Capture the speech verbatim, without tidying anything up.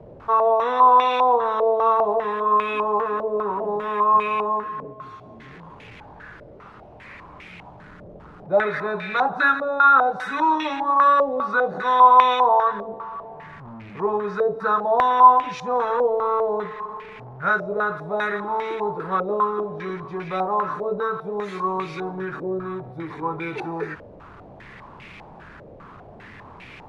در خدمت معصوم روزه خان روزه تمام شد، حضرت فرمود حالا اونجور که برا خودتون روزه میخونید تو خودتون